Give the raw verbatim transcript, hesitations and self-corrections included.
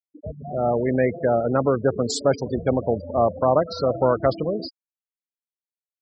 Uh, we make uh, a number of different specialty chemical uh, products uh, for our customers.